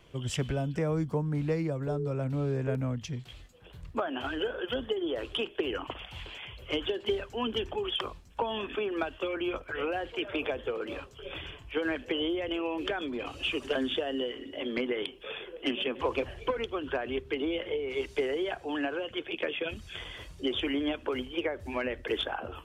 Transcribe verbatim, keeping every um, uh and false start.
lo que se plantea hoy con Milei hablando a las nueve de la noche? Bueno, yo, yo te diría, ¿qué espero? Eh, yo te diría un discurso confirmatorio, ratificatorio. Yo no esperaría ningún cambio sustancial en, en Milei, en su enfoque. Por el contrario, esperaría, eh, esperaría una ratificación de su línea política como la ha expresado.